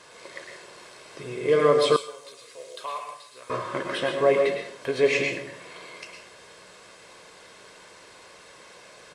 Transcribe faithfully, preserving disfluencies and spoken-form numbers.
The aileron circle to the full top is a one hundred percent right position.